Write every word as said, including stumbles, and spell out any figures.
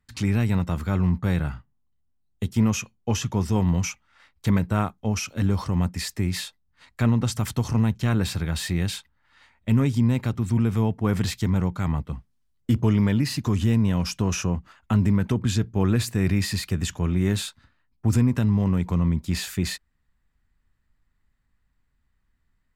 σκληρά για να τα βγάλουν πέρα. Εκείνος ως οικοδόμος και μετά ως ελαιοχρωματιστής, κάνοντας ταυτόχρονα κι άλλες εργασίες, ενώ η γυναίκα του δούλευε όπου έβρισκε μεροκάματο. Η πολυμελής οικογένεια, ωστόσο, αντιμετώπιζε πολλές στερήσεις και δυσκολίες που δεν ήταν μόνο οικονομικής φύσης.